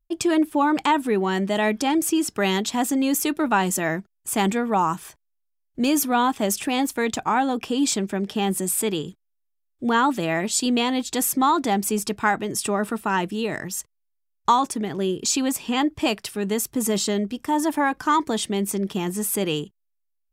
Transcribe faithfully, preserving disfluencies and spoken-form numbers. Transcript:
I'd like to inform everyone that our Dempsey's branch has a new supervisor, Sandra Roth. Miz Roth has transferred to our location from Kansas City. While there, she managed a small Dempsey's department store for five years. Ultimately, she was handpicked for this position because of her accomplishments in Kansas City.